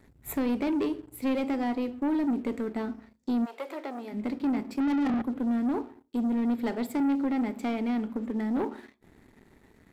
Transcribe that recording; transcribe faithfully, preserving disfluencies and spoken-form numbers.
So ఇదండి శ్రీలత గారి పూల మిద్దె తోట. ఈ మిద్దె తోట మీ అందరికీ నచ్చిందని అనుకుంటున్నాను. ఇందులోని ఫ్లవర్స్ అన్నీ కూడా నచ్చాయని అనుకుంటున్నాను.